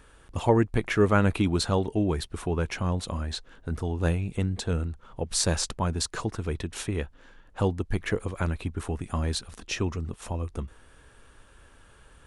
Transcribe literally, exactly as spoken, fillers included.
The horrid picture of anarchy was held always before their child's eyes, until they, in turn, obsessed by this cultivated fear, held the picture of anarchy before the eyes of the children that followed them.